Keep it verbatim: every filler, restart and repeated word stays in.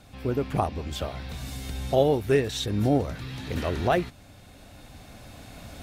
where the problems are. All this and more in the Light